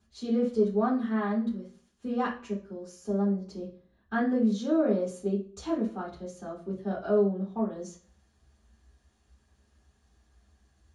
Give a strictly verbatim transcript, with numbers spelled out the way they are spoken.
She lifted one hand with theatrical solemnity, and luxuriously terrified herself with her own horrors.